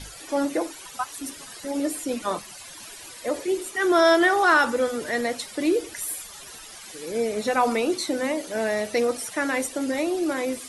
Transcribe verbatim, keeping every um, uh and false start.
Como que eu faço esse filme assim, ó? Eu, fim de semana, eu abro é, Netflix, é, geralmente, né? É, tem outros canais também, mas